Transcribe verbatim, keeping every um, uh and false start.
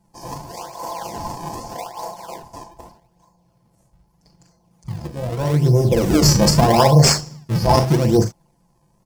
Agora eu me lembrei das palavras, já que não